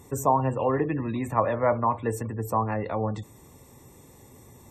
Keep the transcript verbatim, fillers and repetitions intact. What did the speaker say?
The song has already been released. However, I've not listened to the song. I, I wanted